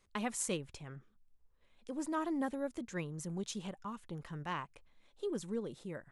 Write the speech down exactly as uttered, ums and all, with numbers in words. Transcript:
I have saved him. It was not another of the dreams in which he had often come back. He was really here.